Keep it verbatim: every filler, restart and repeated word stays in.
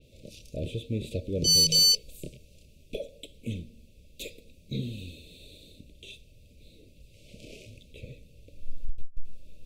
That's just me stepping on the page. Okay.